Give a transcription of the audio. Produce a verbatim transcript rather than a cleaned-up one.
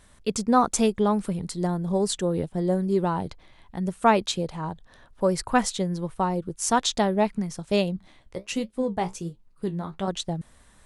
It did not take long for him to learn the whole story of her lonely ride and the fright she had had, for his questions were fired with such directness of aim that truthful Betty could not dodge them.